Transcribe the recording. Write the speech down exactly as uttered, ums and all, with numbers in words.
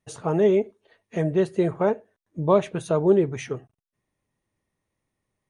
Di destxaneyê em destên xwe baş bi sabûnê bişon.